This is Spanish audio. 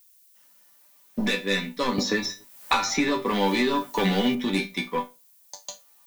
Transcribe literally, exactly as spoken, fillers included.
Desde entonces, ha sido promovido como un turístico.